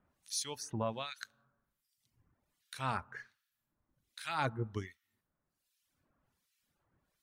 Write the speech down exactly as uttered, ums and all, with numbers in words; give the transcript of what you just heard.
все в словах «как», «как бы».